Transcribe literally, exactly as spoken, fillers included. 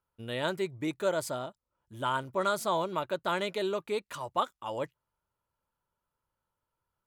चेन्नयांत एक बेकर आसा, ल्हानपणासावन म्हाका ताणें केल्लो केक खावपाक आवडटा.